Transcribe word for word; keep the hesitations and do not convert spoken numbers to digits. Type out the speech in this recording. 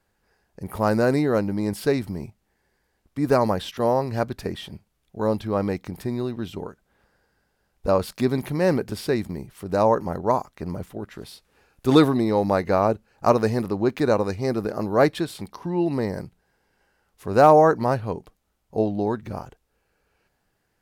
Incline thine ear unto me, and save me. Be thou my strong habitation, whereunto I may continually resort. Thou hast given commandment to save me, for thou art my rock and my fortress. Deliver me, O my God, out of the hand of the wicked, out of the hand of the unrighteous and cruel man. For thou art my hope, O Lord God.